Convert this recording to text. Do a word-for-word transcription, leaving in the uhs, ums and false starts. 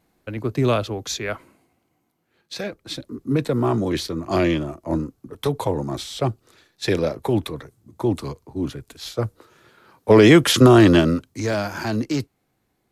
niin kuin tilaisuuksia? Se, se, mitä mä muistan aina, on Tukholmassa, siellä kulttuuri, kulttuurihusetissa, oli yksi nainen ja hän it,